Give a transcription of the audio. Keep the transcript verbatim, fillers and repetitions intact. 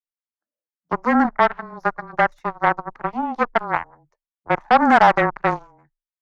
Єдиним органом законодавчої влади в Україні є парламент – Верховна Рада України.